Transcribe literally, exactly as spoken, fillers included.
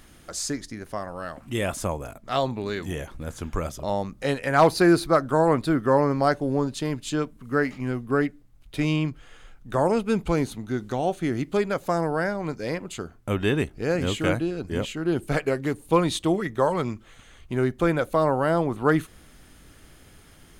a sixty the final round. Yeah, I saw that. Unbelievable. Yeah, that's impressive. Um, and, and I'll say this about Garland too. Garland and Michael won the championship. Great, you know, great team. Garland's been playing some good golf here. He played in that final round at the amateur. Oh, did he? Yeah, he okay. sure did. Yep. He sure did. In fact, a good funny story. Garland, you know, he played in that final round with Ray